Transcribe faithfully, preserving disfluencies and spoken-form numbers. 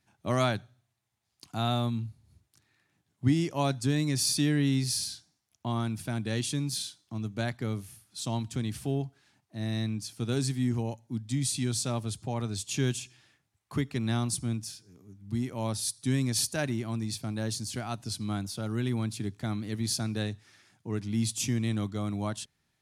All right. Um, we are doing a series on foundations on the back of Psalm twenty-four. And for those of you who, are, who do see yourself as part of this church, quick announcement. We are doing a study on these foundations throughout this month. So I really want you to come every Sunday or at least tune in or go and watch.